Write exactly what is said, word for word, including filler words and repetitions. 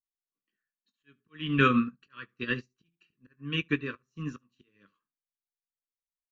Ce polynôme caractéristique n'admet que des racines entières.